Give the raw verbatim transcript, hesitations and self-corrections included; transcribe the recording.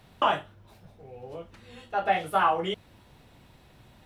หน่อยโอ้โหจะแต่งเสานี้